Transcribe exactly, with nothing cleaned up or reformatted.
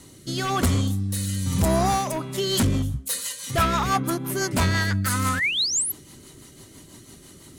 より大きい動物が